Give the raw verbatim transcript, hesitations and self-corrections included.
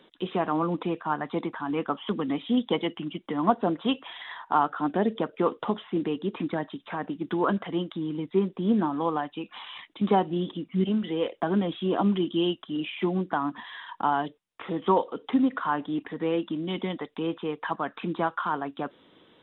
isya rawalung te khala jeti thale gap su bana shi kya je tingju tönga chamchik khantar kyapkyo top simbe gi thingja chik chadi gi du an tharing ki lezen di na lo la chik thingja di gi gyurim re dagna shi amri ge ki shung tang khezo thumi kha gi phebe gi neden da te che thabar thingja khala gyap